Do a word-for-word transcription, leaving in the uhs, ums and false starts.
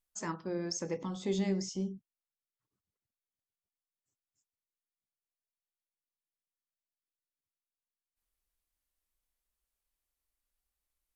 C'est un peu, ça dépend le sujet aussi.